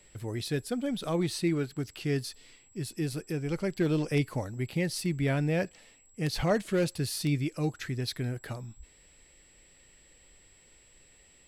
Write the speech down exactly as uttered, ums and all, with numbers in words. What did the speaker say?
Before he said, sometimes all we see with, with kids is, is they look like they're a little acorn. We can't see beyond that. And it's hard for us to see the oak tree that's going to come.